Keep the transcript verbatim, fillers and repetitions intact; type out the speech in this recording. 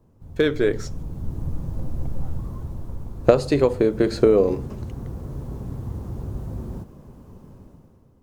Philpix. Lass dich auf Philpix hören.